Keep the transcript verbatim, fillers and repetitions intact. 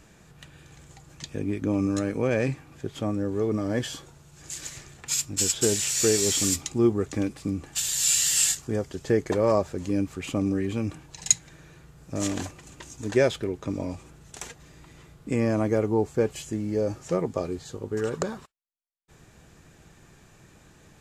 Gotta get going the right way. Fits on there real nice. Like I said, spray it with some lubricant, and we have to take it off again for some reason. Um, the gasket will come off. And I gotta go fetch the uh, throttle body, so I'll be right back.